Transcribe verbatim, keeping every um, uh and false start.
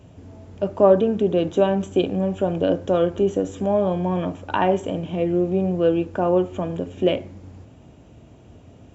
According to the joint statement from the authorities, a small amount of ice and heroin were recovered from the flat